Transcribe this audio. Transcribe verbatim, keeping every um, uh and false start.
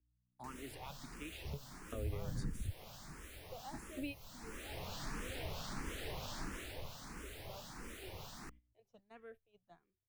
on his application. Oh, yes. And to never feed them.